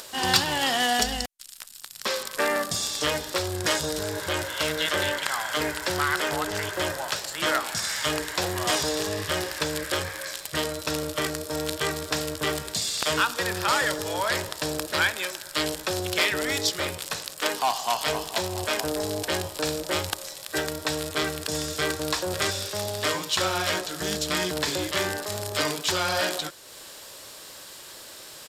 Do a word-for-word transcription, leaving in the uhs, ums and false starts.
I'm getting higher, boy. Mind you, you can't reach me. Ha ha ha ha. Don't try to reach me, baby. Don't try to.